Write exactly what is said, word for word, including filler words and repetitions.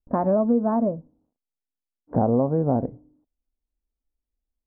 Karlovy Vary. Karlovy Vary.